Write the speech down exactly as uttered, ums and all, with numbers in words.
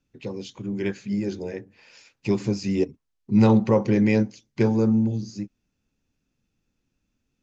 aquelas coreografias, não é? Que ele fazia, não propriamente pela música.